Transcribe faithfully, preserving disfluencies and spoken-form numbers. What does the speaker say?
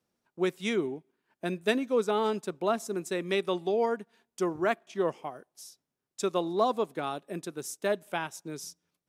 with you. And then he goes on to bless them and say, may the Lord direct your hearts to the love of God and to the steadfastness